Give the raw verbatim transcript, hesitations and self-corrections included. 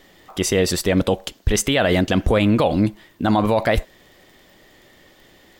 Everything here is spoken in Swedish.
i seriesystemet och prestera egentligen på en gång. När man bevakar ett